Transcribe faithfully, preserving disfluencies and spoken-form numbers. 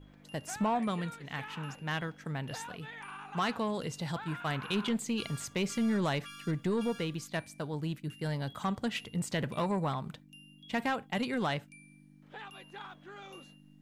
that small moments and actions matter tremendously. My goal is to help you find agency and space in your life through doable baby steps that will leave you feeling accomplished instead of overwhelmed. Check out Edit Your Life